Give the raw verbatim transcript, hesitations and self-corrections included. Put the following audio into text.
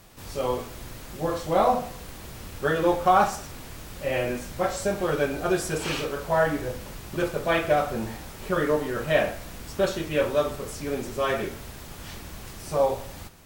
So it works well, very low cost, and it's much simpler than other systems that require you to lift the bike up and carry it over your head, especially if you have eleven foot ceilings as I do. So